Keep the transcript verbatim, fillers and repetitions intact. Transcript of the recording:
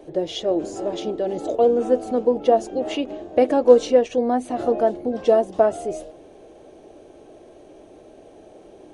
და შოუს ვაშინტონის ყველაზე ცნობილ ჯაზ კლუბში ბეკა გოჩიაშვილმა სახელგანთმულ ჯაზ ბასისტ